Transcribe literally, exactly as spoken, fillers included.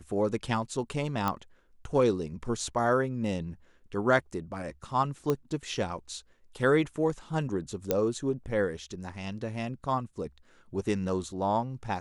Before the council came out, toiling, perspiring men, directed by a conflict of shouts, carried forth hundreds of those who had perished in the hand-to-hand conflict within those long